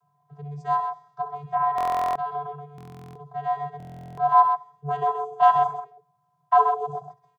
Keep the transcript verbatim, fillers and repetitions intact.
النساء قوله تعالى فلا ولو